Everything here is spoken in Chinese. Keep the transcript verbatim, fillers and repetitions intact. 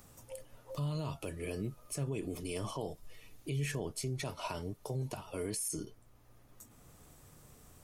巴剌本人在位五年后因受金帐汗攻打而死。